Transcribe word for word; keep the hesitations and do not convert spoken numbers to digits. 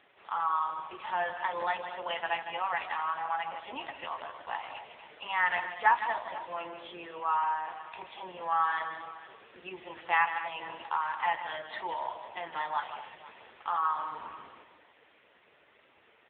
um, because I like the way that I feel right now, and I want to continue to feel this way. And I'm definitely going to uh, continue on using fasting uh, as a tool in my life. Um,